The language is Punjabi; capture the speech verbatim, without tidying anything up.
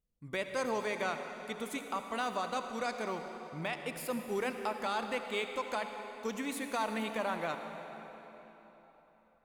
ਬਿਹਤਰ ਹੋਵੇਗਾ ਕਿ ਤੁਸੀਂ ਆਪਣਾ ਵਾਅਦਾ ਪੂਰਾ ਕਰੋ। ਮੈਂ ਇੱਕ ਸੰਪੂਰਨ ਆਕਾਰ ਦੇ ਕੇਕ ਤੋਂ ਘੱਟ ਕੁਝ ਵੀ ਸਵੀਕਾਰ ਨਹੀਂ ਕਰਾਂਗਾ।